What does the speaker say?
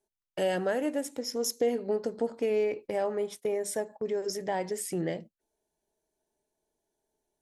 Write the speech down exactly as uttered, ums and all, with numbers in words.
É, a maioria das pessoas pergunta porque realmente tem essa curiosidade assim, né?